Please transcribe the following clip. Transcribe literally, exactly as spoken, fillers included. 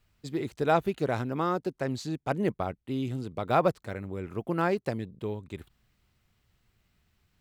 حزب اختلافٕکۍ رہنُما تہٕ تٔمۍ سٕنٛزِ پننہِ پارٹی ہٕنٛز بغاوت کرن وٲلۍ رُکُن آیہِ تَمہِ دۄہ گِرفتار۔